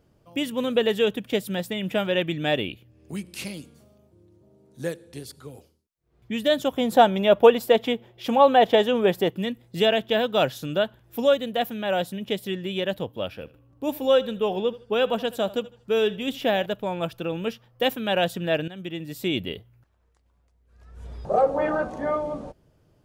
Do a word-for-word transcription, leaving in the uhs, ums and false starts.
Biz bunun beləcə ötüb keçməsinə imkan verə bilmərik. Yüzdən çox insan Minneapolisdəki Şimal Mərkəzi Universitetinin ziyarətgahı qarşısında Floydun dəfn mərasiminin keçirildiyi yerə toplaşıb. Bu, Floydun doğulub, boya başa çatıb və öldüyü şəhərdə planlaşdırılmış dəfn mərasimlərindən birincisi idi.